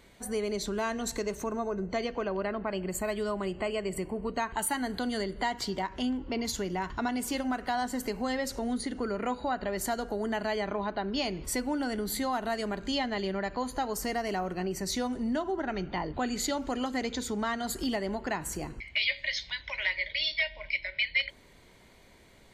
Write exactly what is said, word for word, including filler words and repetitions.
de venezolanos que de forma voluntaria colaboraron para ingresar ayuda humanitaria desde Cúcuta a San Antonio del Táchira, en Venezuela, amanecieron marcadas este jueves con un círculo rojo atravesado con una raya roja también, según lo denunció a Radio Martí Ana Leonora Costa, vocera de la organización no gubernamental Coalición por los Derechos Humanos y la Democracia. Ellos presumen por la guerrilla porque también denuncian